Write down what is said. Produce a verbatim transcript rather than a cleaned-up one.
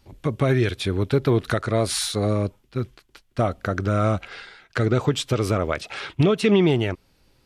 Поверьте, вот это вот как раз так, когда, когда хочется разорвать. Но, тем не менее...